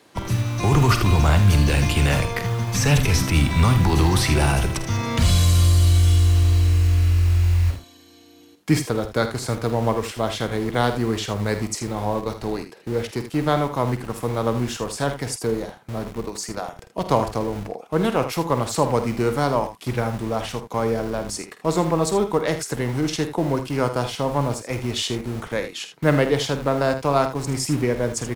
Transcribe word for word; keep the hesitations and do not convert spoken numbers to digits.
Orvostudomány mindenkinek. Szerkeszti Nagybodó Szilárd. Tisztelettel köszöntöm a Marosvásárhelyi Rádió és a Medicina hallgatóit. Jó estét kívánok, a mikrofonnál a műsor szerkesztője, Nagybodó Szilárd. A tartalomból. A nyarat sokan a szabadidővel, a kirándulásokkal jellemzik. Azonban az olykor extrém hőség komoly kihatással van az egészségünkre is. Nem egy esetben lehet találkozni szívérrendszeri